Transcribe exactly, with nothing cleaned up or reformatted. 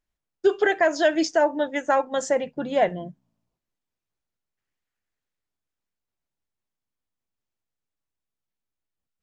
Tu por acaso já viste alguma vez alguma série coreana?